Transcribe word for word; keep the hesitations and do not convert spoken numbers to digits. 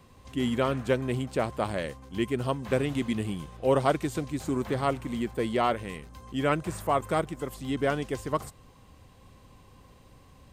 कि ईरान जंग नहीं चाहता है, लेकिन हम डरेंगे भी नहीं और हर किस्म की सूरत हाल के लिए तैयार हैं। ईरान के सफारतकार की तरफ से ये बयान एक ऐसे वक्त